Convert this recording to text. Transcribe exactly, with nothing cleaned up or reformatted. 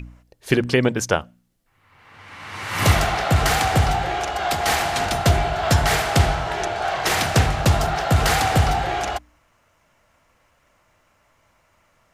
Philipp Clement ist da.